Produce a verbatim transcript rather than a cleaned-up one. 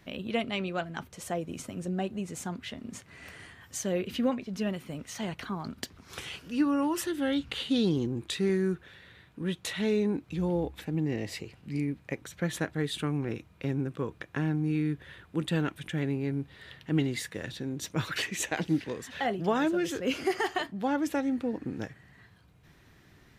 You don't know me well enough to say these things and make these assumptions. So if you want me to do anything, say I can't. You were also very keen to retain your femininity. You express that very strongly in the book, and you would turn up for training in a miniskirt and sparkly sandals. Early why times, was it, why was that important, though?